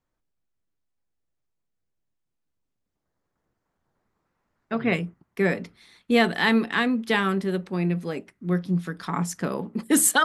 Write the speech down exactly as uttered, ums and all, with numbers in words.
Okay, good. Yeah, I'm I'm down to the point of like working for Costco. So